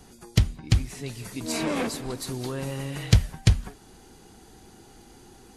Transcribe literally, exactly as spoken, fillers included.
You think you could tell us what to wear?